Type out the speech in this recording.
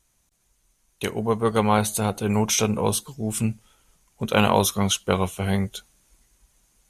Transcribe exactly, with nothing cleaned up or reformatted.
Der Oberbürgermeister hat den Notstand ausgerufen und eine Ausgangssperre verhängt.